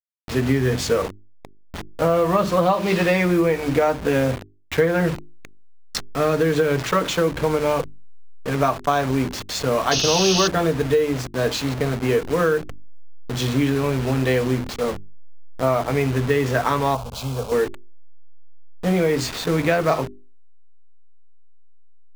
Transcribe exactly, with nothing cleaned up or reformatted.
to do this. So uh, Russell helped me today. We went and got the trailer. Uh, there's a truck show coming up in about five weeks, so I can only work on it the days that she's going to be at work, which is usually only one day a week. So uh, I mean the days that I'm off and she's at work. Anyways, so we got about